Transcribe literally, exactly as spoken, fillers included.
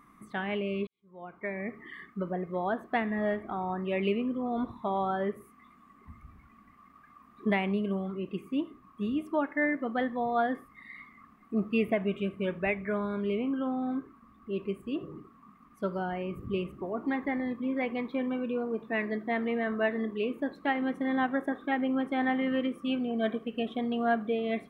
stylish water bubble walls panels on your living room, halls, dining room, et cetera. These water bubble walls increase the beauty of your bedroom, living room, et cetera. So guys, please support my channel, please like and share my video with friends and family members, and please subscribe my channel. After subscribing my channel, you will receive new notification, new updates